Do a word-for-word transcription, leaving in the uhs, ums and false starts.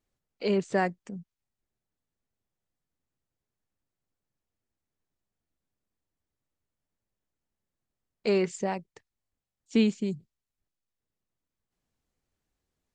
Exacto. Exacto. Sí, sí.